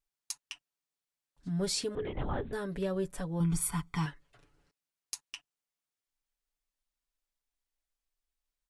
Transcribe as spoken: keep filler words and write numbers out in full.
mushi munene wa Zambia wetagwa Lusaka.